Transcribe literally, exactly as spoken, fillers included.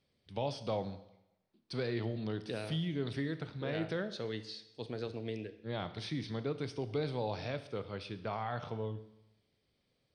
Het was dan tweehonderdvierenveertig ja. meter. Ja, zoiets. Volgens mij zelfs nog minder. Ja, precies. Maar dat is toch best wel heftig als je daar gewoon